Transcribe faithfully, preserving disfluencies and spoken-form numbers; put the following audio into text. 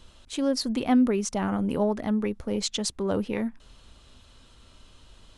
She lives with the Embrys down on the old Embry place just below here.